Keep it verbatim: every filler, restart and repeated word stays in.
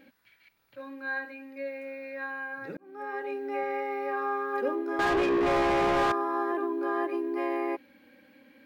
Dungaringeya, dungaringeya, dungaringeya, dungaringeya.